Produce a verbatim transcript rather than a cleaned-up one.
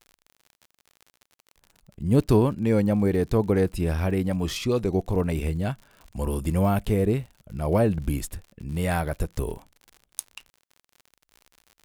Nyũtũ nĩyo nyamũ ĩrĩa ĩtongoretie harĩ nyamũ ciothe gũkorwo na ihenya, mũrũthi nĩ wa kerĩ na wildebeest nĩ ya gatatũ.